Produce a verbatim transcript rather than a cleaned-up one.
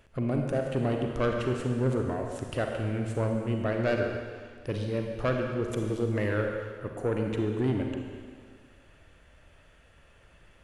A month after my departure from Rivermouth, the captain informed me by letter that he had parted with the little mare according to agreement.